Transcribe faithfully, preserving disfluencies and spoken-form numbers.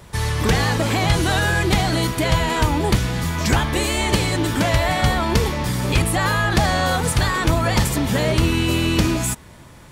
Grab a hammer, nail it down, drop it in the ground. It's our love's final resting place.